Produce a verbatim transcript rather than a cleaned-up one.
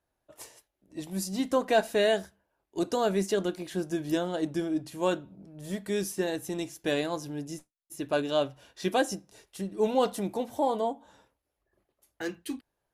Je me suis dit, tant qu'à faire, autant investir dans quelque chose de bien et de, tu vois, vu que c'est c'est une expérience, je me dis, c'est pas grave. Je sais pas si tu, au moins tu me comprends, non? Un tout